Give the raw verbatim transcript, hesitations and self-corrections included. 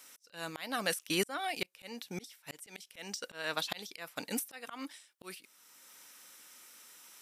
Äh, mein Name ist Gesa. Ihr kennt mich, falls ihr mich kennt, äh, wahrscheinlich eher von Instagram, wo ich